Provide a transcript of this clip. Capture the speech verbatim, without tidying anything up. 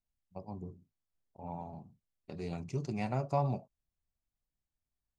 Đó không được. Ồ, tại vì lần trước tôi nghe nói có một